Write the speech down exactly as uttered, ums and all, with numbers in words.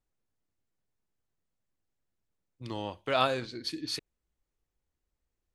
No, pero ah, es- sí,